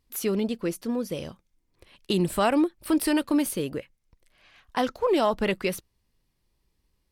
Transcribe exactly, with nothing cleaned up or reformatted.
di questo museo. Inform funziona come segue. Alcune opere qui